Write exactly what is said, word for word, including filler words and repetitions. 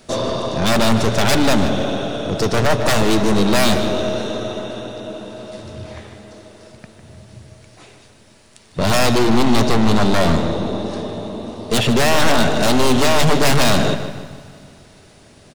على أن تتعلم وتتفقه في دين الله. فهذه منة من الله. إحداها أن يجاهدها